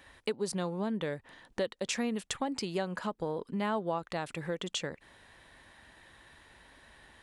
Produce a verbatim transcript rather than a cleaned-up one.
It was no wonder that a train of twenty young couple now walked after her to church.